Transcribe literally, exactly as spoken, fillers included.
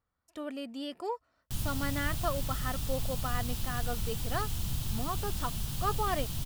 स्टोरले दिएको सम्मानार्थ उपहार पोको पार्ने कागज देखेर म त छक्क परेँ।